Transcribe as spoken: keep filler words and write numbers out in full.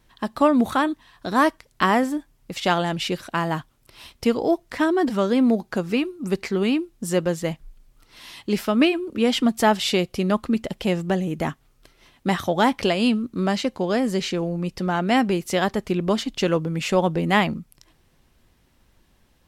הכל מוכן, רק אז אפשר להמשיך הלאה. תראו כמה דברים מורכבים ותלויים זה בזה. לפעמים יש מצב שתינוק מתעכב בלידה. מאחורי הקלעים, מה שקורה זה שהוא מתמהמה ביצירת התלבושת שלו במישור הביניים.